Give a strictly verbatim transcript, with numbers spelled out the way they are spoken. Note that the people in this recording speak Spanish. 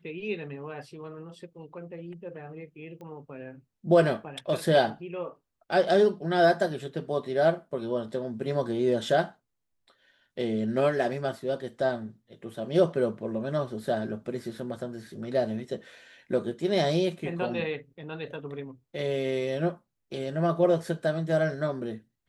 seguirme, voy a decir, bueno, no sé con cuánta guita tendría que ir como para, Bueno, para o estar sea, tranquilo. hay, hay una data que yo te puedo tirar, porque bueno, tengo un primo que vive allá, eh, no en la misma ciudad que están eh, tus amigos, pero por lo menos, o sea, los precios son bastante similares, ¿viste? Lo que tiene ahí es que ¿En con, dónde, en dónde está tu primo? eh, no, eh, no me acuerdo exactamente ahora el nombre,